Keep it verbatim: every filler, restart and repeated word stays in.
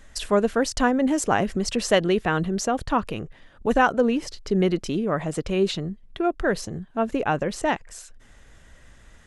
For the first time in his life, Mister Sedley found himself talking, without the least timidity or hesitation, to a person of the other sex.